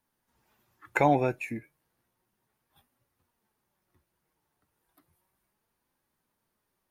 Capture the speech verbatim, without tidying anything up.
Quand vas-tu ?